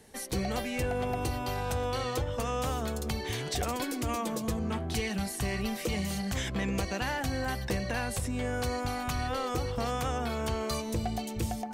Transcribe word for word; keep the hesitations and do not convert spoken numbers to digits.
Tú novio, yo no, no quiero ser infiel, me matará la tentación.